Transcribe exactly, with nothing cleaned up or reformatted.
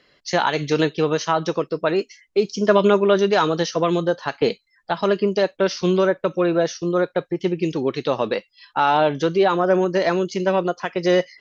সে আরেকজনের কিভাবে সাহায্য করতে পারি, এই চিন্তা ভাবনাগুলো যদি আমাদের সবার মধ্যে থাকে, তাহলে কিন্তু একটা সুন্দর একটা পরিবেশ, সুন্দর একটা পৃথিবী কিন্তু গঠিত হবে। আর যদি আমাদের মধ্যে এমন চিন্তা ভাবনা থাকে যে